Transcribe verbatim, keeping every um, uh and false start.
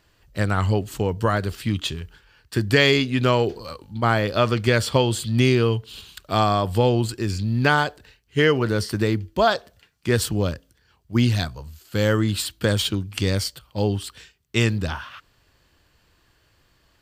and I hope for a brighter future. Today, you know, my other guest host, Neil uh, Volz, is not here with us today, but guess what? We have a very special guest host in the